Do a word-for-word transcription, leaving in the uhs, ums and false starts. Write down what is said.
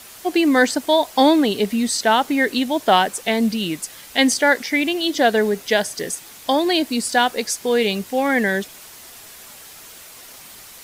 will be merciful only if you stop your evil thoughts and deeds and start treating each other with justice, only if you stop exploiting foreigners